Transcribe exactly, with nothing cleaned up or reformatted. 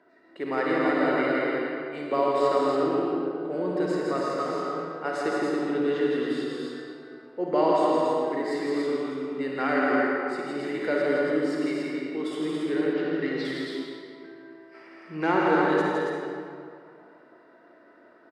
que Maria Madalena embalsamou com antecipação a sepultura de Jesus. O bálsamo precioso de nardo significa as virtudes que possuem grande preço. Nada nesta